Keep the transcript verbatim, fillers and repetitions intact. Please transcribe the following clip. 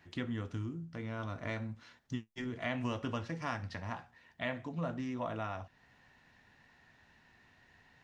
kiêm nhiều thứ, thành ra là em như, như em vừa tư vấn khách hàng chẳng hạn, em cũng là đi gọi là